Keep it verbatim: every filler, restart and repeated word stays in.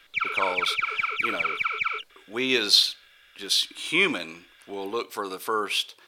because, you know, we as just human will look for the first